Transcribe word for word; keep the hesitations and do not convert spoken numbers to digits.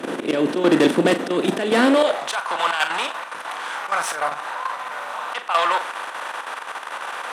e autori del fumetto italiano, Giacomo Nanni. Buonasera. E Paolo